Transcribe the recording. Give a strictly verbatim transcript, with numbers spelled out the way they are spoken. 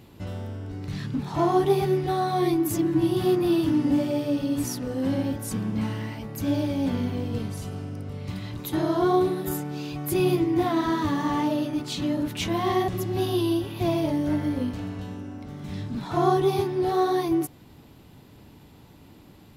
I'm holding on to meaningless words and ideas. Don't deny that you've trapped me here. I'm holding on